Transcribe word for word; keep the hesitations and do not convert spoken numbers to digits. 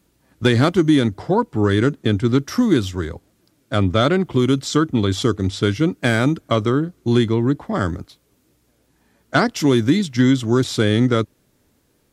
They had to be incorporated into the true Israel, and that included certainly circumcision and other legal requirements. Actually, these Jews were saying that